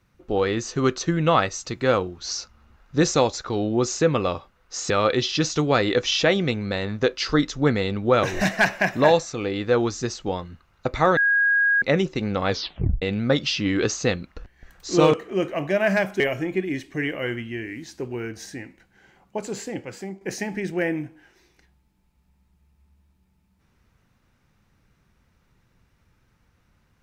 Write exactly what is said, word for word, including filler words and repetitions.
Boys who are too nice to girls. This article was similar. Sir is just a way of shaming men that treat women well. Lastly, there was this one. Apparently, anything nice in makes you a simp. So, look, look, I'm going to have to... I think it is pretty overused, the word simp. What's a simp? A simp, a simp is when...